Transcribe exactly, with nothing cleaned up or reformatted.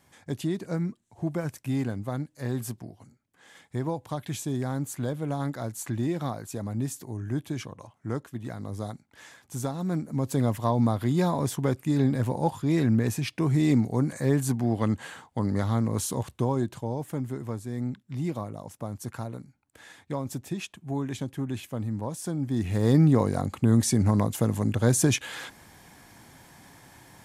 Et geht um Hubert Gehlen van Elseburen. Er war praktisch sehr ganz Leben lang als Lehrer, als Germanist o Lüttich oder Löck, wie die anderen sagen. Zusammen mit seiner Frau Maria aus Hubert Gehlen er war auch regelmäßig daheim und Elseburen. Und wir haben uns auch da getroffen, für über seine Lehrerlaufbahn zu kallen. Ja, und zu Tisch wollte ich natürlich von ihm wissen, wie hen ja neunzehnhundertfünfunddreißig